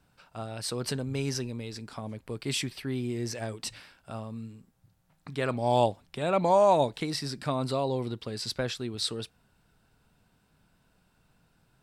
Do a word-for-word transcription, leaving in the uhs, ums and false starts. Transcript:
Uh, so it's an amazing, amazing comic book. Issue three is out. Um, get them all. Get them all. Casey's at cons all over the place, especially with Source